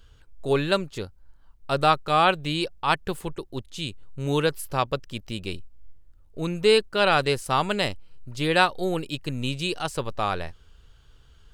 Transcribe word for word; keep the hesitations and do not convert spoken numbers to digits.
कोल्लम च अदाकार दी अट्ठ फुट्ट उच्ची मूरत स्थापत कीती गेई, उं'दे घरा दे सामनै जेह्‌ड़ा हून इक निजी हस्पताल ऐ।